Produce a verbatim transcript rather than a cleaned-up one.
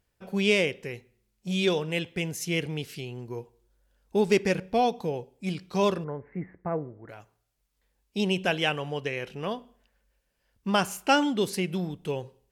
quiete io nel pensier mi fingo, ove per poco il cor non si spaura. In italiano moderno: ma stando seduto